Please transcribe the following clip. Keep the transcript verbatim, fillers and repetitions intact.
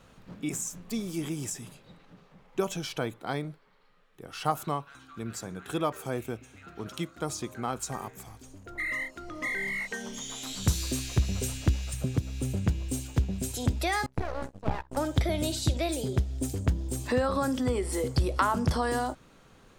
Ist die riesig. Dörte steigt ein, der Schaffner nimmt seine Trillerpfeife und gibt das Signal zur Abfahrt. Die Dörte und König Willi. Höre und lese die Abenteuer